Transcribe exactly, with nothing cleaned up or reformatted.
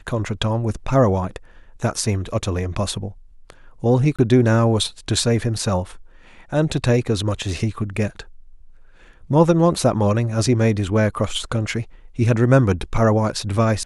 contretemps with Parrawhite, that seemed utterly impossible. All he could do now was to save himself, and to take as much as he could get. More than once that morning, as he made his way across the country, he had remembered Parrawhite's advice